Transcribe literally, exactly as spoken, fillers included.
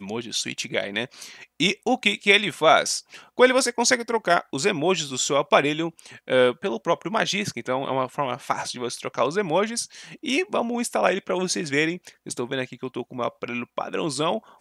emoji Sweet Guy, né? E o que que ele faz? Com ele você consegue trocar os emojis do seu aparelho uh, pelo próprio Magisk, então é uma forma fácil de você trocar os emojis. E vamos instalar ele para vocês verem. Estou vendo aqui que eu estou com o meu aparelho padrãozão,